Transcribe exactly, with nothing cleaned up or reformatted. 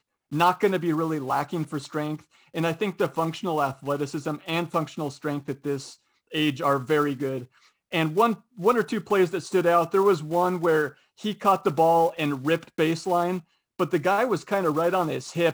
not going to be really lacking for strength. And I think the functional athleticism and functional strength at this age are very good. And one one or two plays that stood out, there was one where he caught the ball and ripped baseline, but the guy was kind of right on his hip